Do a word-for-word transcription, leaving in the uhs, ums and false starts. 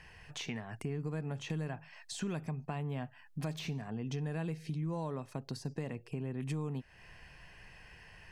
vaccinati e il governo accelera sulla campagna vaccinale. Il generale Figliuolo ha fatto sapere che le regioni